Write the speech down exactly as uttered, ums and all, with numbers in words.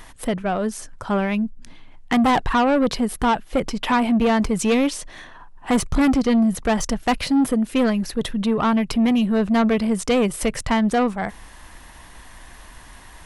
said Rose, colouring, "and that power which has thought fit to try him beyond his years has planted in his breast affections and feelings which would do honour to many who have numbered his days six times over."